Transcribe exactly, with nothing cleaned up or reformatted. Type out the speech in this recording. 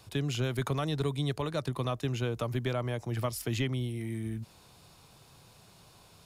tym, że wykonanie drogi nie polega tylko na tym, że tam wybieramy jakąś warstwę ziemi,